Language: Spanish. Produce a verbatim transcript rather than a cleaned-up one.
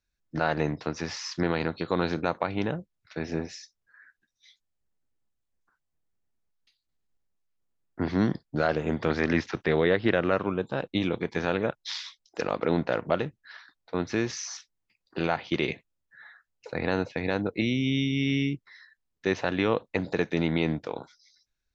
Dale, entonces me imagino que conoces la página. Entonces, ujú, dale, entonces listo. Te voy a girar la ruleta y lo que te salga te lo va a preguntar, ¿vale? Entonces, la giré. Está girando, está girando y te salió entretenimiento.